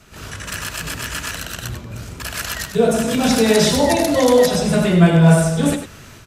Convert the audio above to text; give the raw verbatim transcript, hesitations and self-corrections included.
では続きまして正面の写真撮影に参ります。